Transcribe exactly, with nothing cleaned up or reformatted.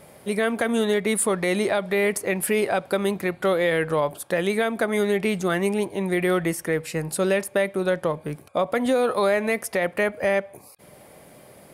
Telegram community for daily updates and free upcoming crypto airdrops. Telegram community joining link in video description. So let's back to the topic. Open your O N X TapTap app.